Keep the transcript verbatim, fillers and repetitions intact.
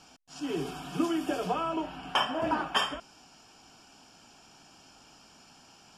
No intervalo,